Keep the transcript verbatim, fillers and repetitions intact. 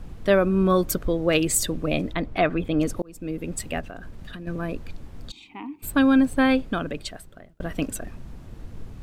there are multiple ways to win, and everything is always moving together. Kind of like chess, I want to say. Not a big chess player, but I think so.